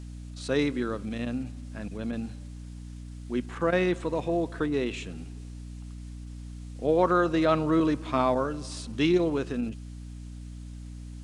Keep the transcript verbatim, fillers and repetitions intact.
Savior of men and women, we pray for the whole creation. Order the unruly powers, deal with injustice,